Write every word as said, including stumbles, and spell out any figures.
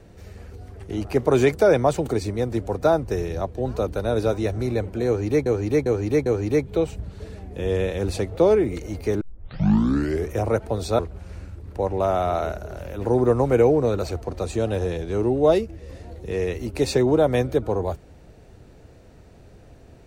y que proyecta además un crecimiento importante, apunta a tener ya diez mil empleos directos, directos, directos, directos eh, el sector y, y que el, eh, es responsable por la, el rubro número uno de las exportaciones de, de Uruguay eh, y que seguramente por bastante